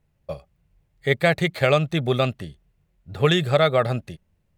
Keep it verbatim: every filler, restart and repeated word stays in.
ଏକାଠି ଖେଳନ୍ତି ବୁଲନ୍ତି, ଧୂଳିଘର ଗଢ଼ନ୍ତି।